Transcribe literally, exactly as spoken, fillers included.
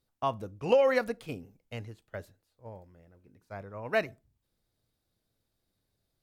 of the glory of the King and his presence. Oh, man, I'm getting excited already.